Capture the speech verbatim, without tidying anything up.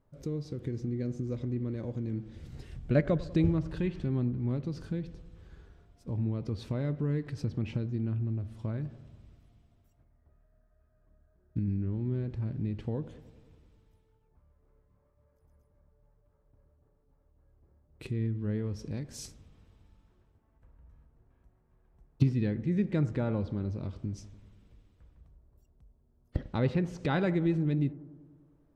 So, okay, das sind die ganzen Sachen, die man ja auch in dem Black Ops Ding was kriegt, wenn man Muertos kriegt. Das ist auch Muertos Firebreak, das heißt man schaltet die nacheinander frei. Nomad, nee, Torque. Okay, Rayos X. Die sieht, ja, die sieht ganz geil aus, meines Erachtens. Aber ich hätte es geiler gewesen, wenn die